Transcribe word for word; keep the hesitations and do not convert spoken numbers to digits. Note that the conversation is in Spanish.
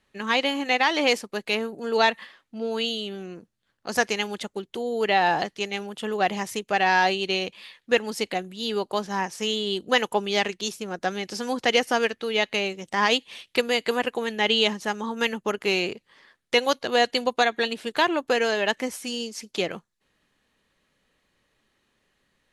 Buenos Aires en general es eso, pues que es un lugar muy, mm, o sea, tiene mucha cultura, tiene muchos lugares así para ir, eh, ver música en vivo, cosas así, bueno, comida riquísima también. Entonces me gustaría saber tú, ya que, que estás ahí, ¿qué me, qué me recomendarías? O sea, más o menos porque tengo todavía tiempo para planificarlo, pero de verdad que sí, sí quiero.